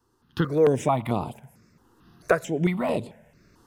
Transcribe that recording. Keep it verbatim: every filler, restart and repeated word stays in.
to glorify God. That's what we read.